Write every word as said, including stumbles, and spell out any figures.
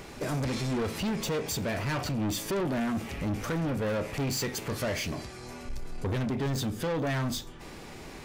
I'm going to give you a few tips about how to use fill down in Primavera P six Professional. We're going to be doing some fill downs